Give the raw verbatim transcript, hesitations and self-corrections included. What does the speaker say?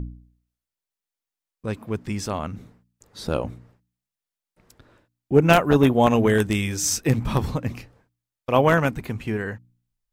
like with these on. So would not really want to wear these in public, but I'll wear them at the computer.